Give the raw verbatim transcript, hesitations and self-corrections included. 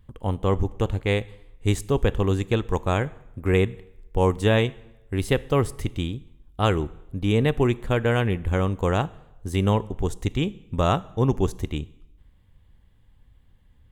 অন্তৰ্ভুক্ত থাকে হিষ্টোপেথলজিকেল প্ৰকাৰ, গ্ৰেড, পৰ্যায়, ৰিচেপ্টৰ স্থিতি, আৰু ডি এন এ পৰীক্ষাৰ দ্বাৰা নিৰ্ধাৰণ কৰা জিনৰ উপস্থিতি বা অনুপস্থিতি।